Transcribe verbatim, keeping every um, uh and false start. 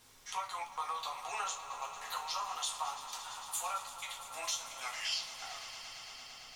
Clar que un penot amb unes boles que causaven espant foren uns seminaris.